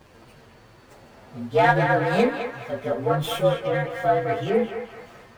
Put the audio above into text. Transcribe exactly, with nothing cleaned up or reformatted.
And gather them in. I've got one short area of fiber here.